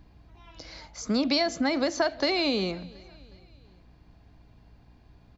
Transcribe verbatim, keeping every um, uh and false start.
с небесной высоты